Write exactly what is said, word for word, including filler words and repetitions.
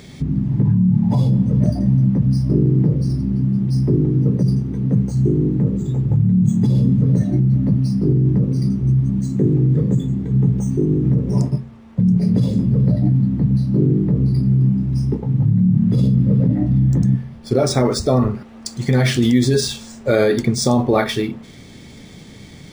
So that's how it's done. You can actually use this. Uh, you can sample actually